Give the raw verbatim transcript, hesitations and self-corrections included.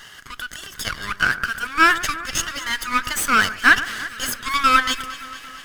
Burada değil ki orada. Kadınlar çok güçlü bir network'e sahipler. Biz bunun örnek